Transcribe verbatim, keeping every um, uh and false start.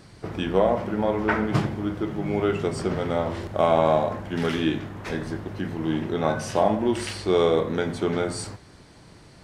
Primarului municipiului Târgu Mureș, de asemenea a primăriei executivului în ansamblu. Să menționez